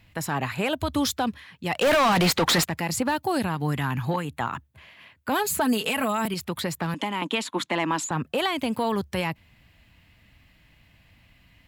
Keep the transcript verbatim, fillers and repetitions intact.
saada helpotusta ja eroahdistuksesta kärsivää koiraa voidaan hoitaa. Kanssani eroahdistuksesta on tänään keskustelemassa eläinten kouluttaja